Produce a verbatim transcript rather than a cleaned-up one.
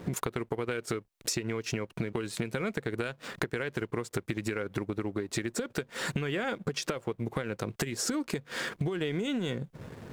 в которую попадаются все не очень опытные пользователи интернета, когда копирайтеры просто передирают друг у друга эти рецепты. Но я, почитав вот буквально там три ссылки, более-менее